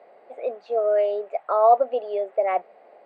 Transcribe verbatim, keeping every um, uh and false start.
enjoyed all the videos that I've